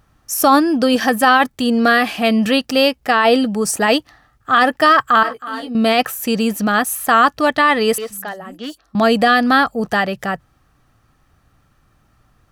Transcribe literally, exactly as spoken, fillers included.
सन् दुई हजार तिनमा हेन्ड्रिकले काइल बुसलाई आर्का आरई म्याक्स सिरिजमा सातवटा रेसका लागि मैदानमा उतारेका थिए।